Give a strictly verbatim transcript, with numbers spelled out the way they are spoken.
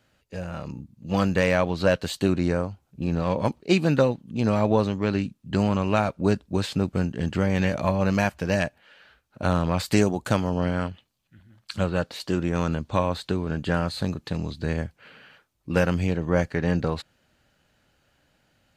Um, one day I was at the studio, you know, even though, you know, I wasn't really doing a lot with, with Snoop and, and Dre and all them after that. Um, I still would come around. Mm-hmm. I was at the studio, and then Paul Stewart and John Singleton was there. Let them hear the record, Endos.